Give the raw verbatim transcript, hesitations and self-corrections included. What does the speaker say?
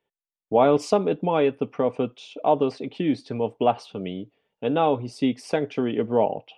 While some admired the prophet, others accused him of blasphemy, and now he seeks sanctuary abroad.